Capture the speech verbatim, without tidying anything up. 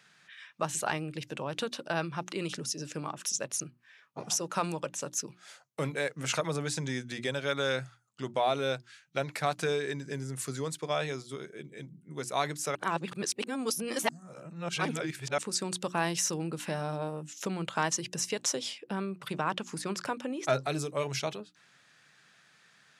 was es eigentlich bedeutet. Ähm, habt ihr nicht Lust, diese Firma aufzusetzen? Und so kam Moritz dazu. Und äh, beschreibt mal so ein bisschen die, die generelle globale Landkarte in, in diesem Fusionsbereich. Also so in, in den U S A gibt es da... Ah, wir mussten es Fusionsbereich so ungefähr fünfunddreißig bis vierzig ähm, private Fusionscompanies. Alle so in eurem Status?